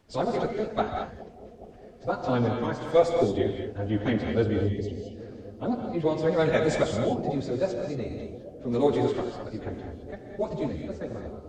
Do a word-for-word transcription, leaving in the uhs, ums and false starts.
So I want you to think back to that time when Christ first called you and you came to him, those of you who are Christians. I want you to answer in your own head this question: what did you so desperately need from the Lord Jesus Christ that you came to him? Okay? What did you need? Let's think about it.